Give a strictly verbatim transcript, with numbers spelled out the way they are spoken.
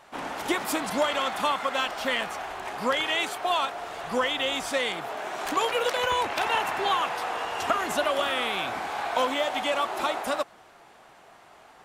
Gibson's right on top of that chance. Grade A spot, grade A save. Move to the middle, and that's blocked. Turns it away. Oh, he had to get up tight to the...